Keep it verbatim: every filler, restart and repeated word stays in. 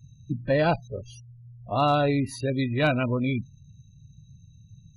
y pedazos. ¡Ay, sevillana bonita!